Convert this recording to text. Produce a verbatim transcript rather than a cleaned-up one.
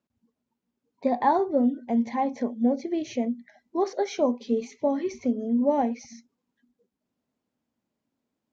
The album, entitled "Motivation", was a showcase for his singing voice.